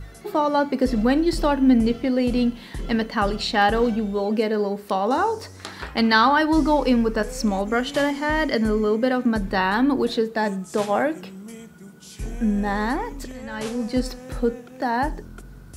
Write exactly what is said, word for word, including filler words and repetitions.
fallout, because when you start manipulating a metallic shadow, you will get a little fallout. And now I will go in with that small brush that I had and a little bit of Madame, which is that dark matte, and I will just put that